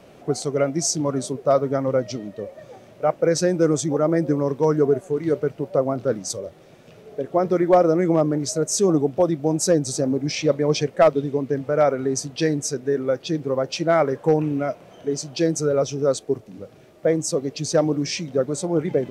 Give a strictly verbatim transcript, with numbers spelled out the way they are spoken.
questo grandissimo risultato che hanno raggiunto. Rappresentano sicuramente un orgoglio per Forio e per tutta quanta l'isola. Per quanto riguarda noi come amministrazione, con un po' di buonsenso siamo riusciti, abbiamo cercato di contemperare le esigenze del centro vaccinale con le esigenze della società sportiva. Penso che ci siamo riusciti, a questo punto ripeto,